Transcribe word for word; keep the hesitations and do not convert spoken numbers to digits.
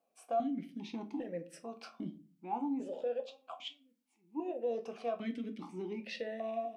סתם לפני שעתיים אמצוא אותו. ואז אני זוכרת שאני חושבת, סיבוב, תלכי הביתה ותחזרי כש...